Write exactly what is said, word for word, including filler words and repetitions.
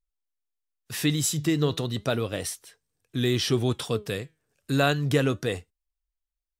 Félicité n'entendit pas le reste. Les chevaux trottaient, l'âne galopait.